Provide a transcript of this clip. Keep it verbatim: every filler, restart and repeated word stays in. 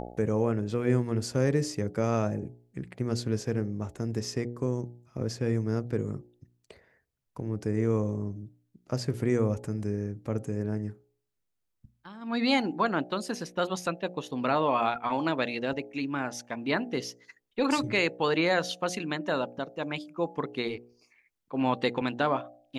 Pero bueno, yo vivo en Buenos Aires y acá el, el clima suele ser bastante seco, a veces hay humedad, pero como te digo, hace frío bastante parte del año. Ah, muy bien. Bueno, entonces estás bastante acostumbrado a, a una variedad de climas cambiantes. Yo creo Sí, que podrías fácilmente adaptarte a México porque, como te comentaba,